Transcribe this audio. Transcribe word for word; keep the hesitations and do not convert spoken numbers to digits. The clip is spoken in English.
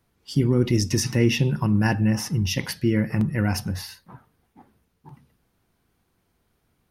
He wrote his dissertation on madness in Shakespeare and Erasmus.